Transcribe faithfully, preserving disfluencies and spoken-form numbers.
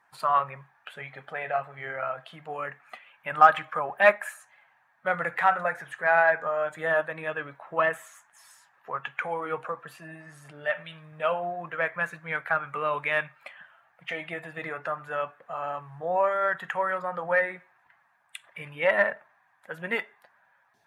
song, and so you can play it off of your uh, keyboard in Logic Pro X. Remember to comment, like, subscribe. Uh, if you have any other requests for tutorial purposes, let me know. Direct message me or comment below. Again, make sure you give this video a thumbs up. Uh, more tutorials on the way. And yeah, that's been it.